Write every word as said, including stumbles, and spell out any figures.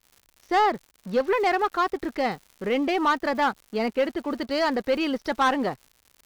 Sir, எவ்ளோ நேரமா காத்துட்டு இருக்கேன். ரெண்டே மாத்திரை தான். எனக்கு எடுத்து குடுத்துட்டு அந்த பெரிய லிஸ்ட பாருங்க.